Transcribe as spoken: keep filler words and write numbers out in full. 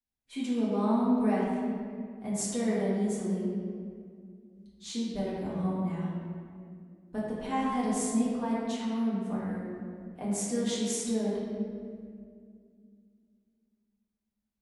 She drew a long breath and stirred uneasily. She'd better go home now. But the path had a snake-like charm for her, and still she stood.